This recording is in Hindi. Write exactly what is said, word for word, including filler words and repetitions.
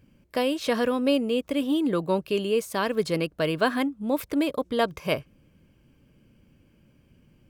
कई शहरों में नेत्रहीन लोगों के लिए सार्वजनिक परिवहन मुफ्त में उपलब्ध है।